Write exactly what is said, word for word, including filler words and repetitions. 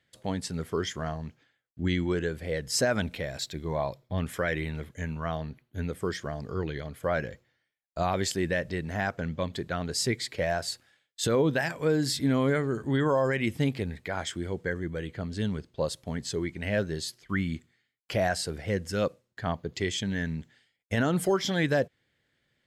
points in the first round, we would have had seven casts to go out on Friday in the in round in the first round early on Friday. Uh, obviously, that didn't happen. Bumped it down to six casts. So that was, you know, we were, we were already thinking, gosh, we hope everybody comes in with plus points so we can have this three casts of heads up competition. And and unfortunately, that